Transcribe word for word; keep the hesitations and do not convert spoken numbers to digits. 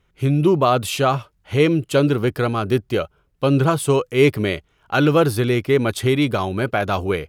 ہندو بادشاہ ہیم چندر وکرمادتیہ پندرہ سو ایک میں الور ضلع کے مچھیری گاؤں میں پیدا ہوئے۔